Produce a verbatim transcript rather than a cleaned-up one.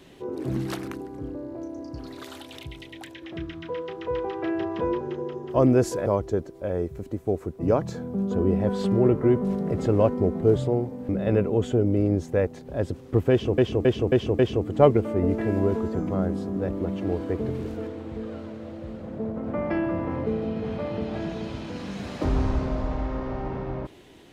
On this, I started a fifty-four foot yacht, so we have smaller group. It's a lot more personal, and it also means that as a professional, professional, professional, professional, professional photographer, you can work with your clients that much more effectively.